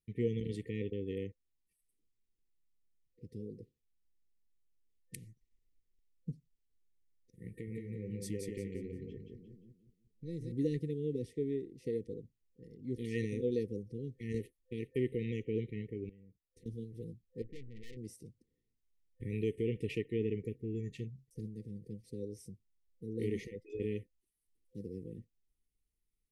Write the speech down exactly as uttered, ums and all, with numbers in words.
Şampiyonumuz kaybediyor. Kötü oldu. Olması gereken. Neyse bir dahakine bunu başka bir şey yapalım. Yani yurt dışında öyle yapalım, tamam? Yani farklı bir konuda yapalım kanka bunu. Tamam canım. Öpüyorum seni, istedim. Ben de öpüyorum. Teşekkür ederim katıldığın için. Senin de kankam, sağ olasın. Görüşmek üzere. Hadi bay bay.